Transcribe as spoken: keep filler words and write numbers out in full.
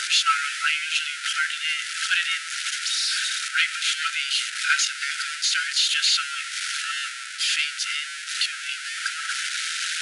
For siren, I usually put it in, put it in right before the acid starts, just so it um, fades in to a